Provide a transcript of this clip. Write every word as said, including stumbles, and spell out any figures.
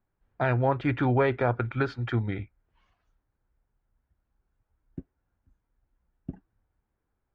I want you to wake up and listen to me.